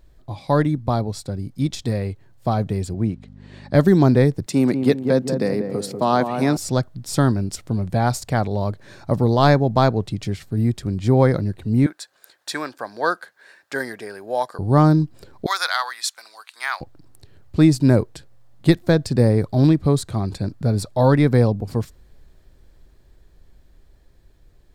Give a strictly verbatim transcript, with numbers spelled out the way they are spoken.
a hearty Bible study each day, five days a week. Every Monday, the team at Get Fed Today posts five hand-selected sermons from a vast catalog of reliable Bible teachers for you to enjoy on your commute, to and from work, during your daily walk or run, or that hour you spend working out. Please note, Get Fed Today only posts content that is already available for